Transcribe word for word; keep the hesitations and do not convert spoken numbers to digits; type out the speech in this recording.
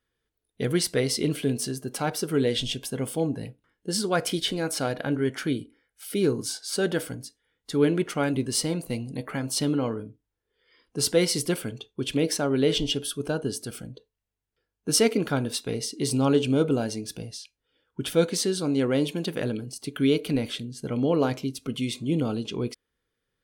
Every space influences the types of relationships that are formed there. This is why teaching outside under a tree feels so different to when we try and do the same thing in a cramped seminar room. The space is different, which makes our relationships with others different. The second kind of space is knowledge mobilizing space, which focuses on the arrangement of elements to create connections that are more likely to produce new knowledge or experience.